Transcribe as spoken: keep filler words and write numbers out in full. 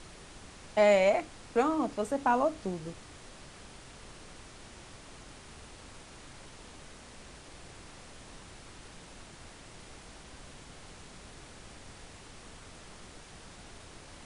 É, pronto, você falou tudo.